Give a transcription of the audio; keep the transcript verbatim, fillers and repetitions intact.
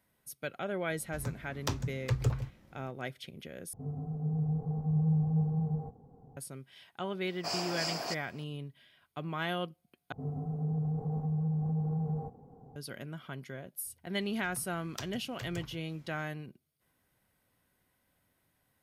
but otherwise hasn't had any big uh, life changes. Some elevated B U N and creatinine, a mild, those are in the hundreds. And then he has some initial imaging done